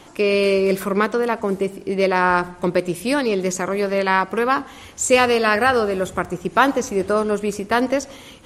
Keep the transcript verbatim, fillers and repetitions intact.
que el formato de la, de la competición y el desarrollo de la prueba sea del agrado de los participantes y de todos los visitantes